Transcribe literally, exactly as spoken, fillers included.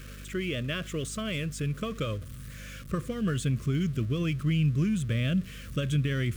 History and natural science in Cocoa. Performers include the Willie Green Blues Band, legendary